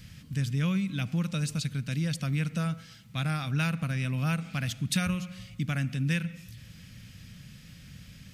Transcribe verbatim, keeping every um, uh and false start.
Desde hoy, la puerta de esta Secretaría está abierta para hablar, para dialogar, para escucharos y para entender